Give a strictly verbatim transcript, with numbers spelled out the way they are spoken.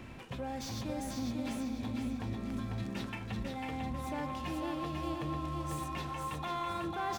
Rushes in, plants a kiss on the